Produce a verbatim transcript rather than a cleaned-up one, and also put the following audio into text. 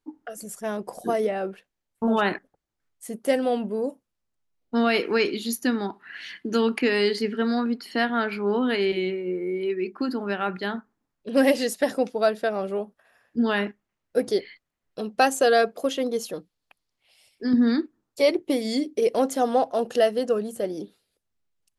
Ah, ce serait incroyable. Franchement, Ouais. c'est tellement beau. Oui, oui, justement. Donc, euh, j'ai vraiment envie de faire un jour et, et écoute, on verra bien. Ouais, j'espère qu'on pourra le faire un jour. Ouais. Ok, on passe à la prochaine question. Mhm. Quel pays est entièrement enclavé dans l'Italie?